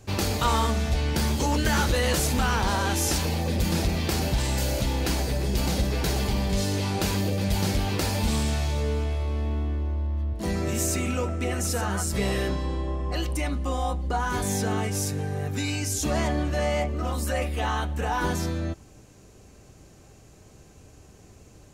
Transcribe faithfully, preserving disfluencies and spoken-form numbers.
Uh, una vez más. Y si lo piensas bien, el tiempo pasa y se disuelve, nos deja atrás.